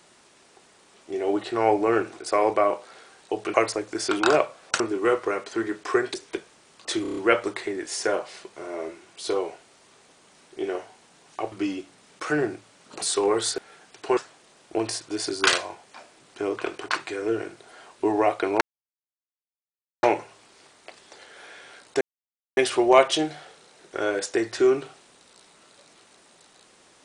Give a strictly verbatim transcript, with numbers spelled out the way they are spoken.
You know, we can all learn. It's all about open hearts like this as well. The RepRap three D print to replicate itself. Um, so, you know, I'll be printing a source. Once this is all built and put together, and we're rocking on. Thanks for watching. Uh, stay tuned.